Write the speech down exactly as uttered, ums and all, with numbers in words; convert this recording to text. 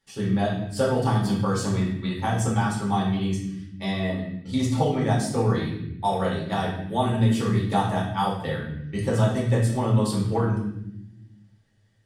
actually met several times in person. We've, we've had some mastermind meetings, and he's told me that story already. And I wanted to make sure he got that out there, because I think that's one of the most important